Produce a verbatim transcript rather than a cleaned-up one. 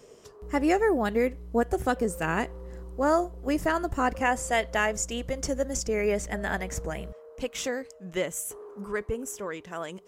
Have you ever wondered, what the fuck is that? Well, we found the podcast that dives deep into the mysterious and the unexplained. Picture this. Gripping storytelling,